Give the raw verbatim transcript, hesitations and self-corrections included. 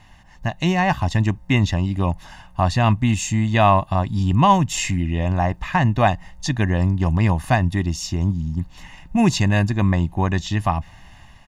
那 A I 好像就变成一个好像必须要呃以貌取人来判断这个人有没有犯罪的嫌疑。目前呢，这个美国的执法